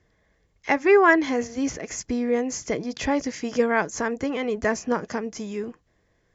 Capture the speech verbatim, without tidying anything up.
Everyone has this experience that you try to figure out something and it does not come to you.